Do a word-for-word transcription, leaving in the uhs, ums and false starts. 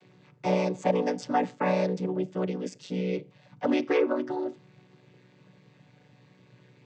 and sending them to my friend who we thought he was cute. And we agreed, we're like, oh,